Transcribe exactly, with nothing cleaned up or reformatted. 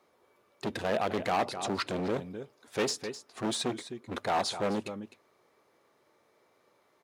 Die drei Aggregatzustände, fest, flüssig und gasförmig,